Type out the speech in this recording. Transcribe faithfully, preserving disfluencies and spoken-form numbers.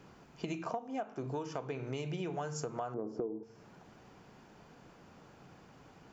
He'd call me up to go shopping maybe once a month or so.